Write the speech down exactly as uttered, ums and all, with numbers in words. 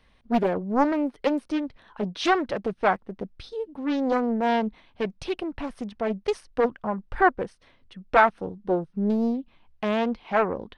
With a woman's instinct, I jumped at the fact that the pea-green young man had taken passage by this boat on purpose to baffle both me and Harold.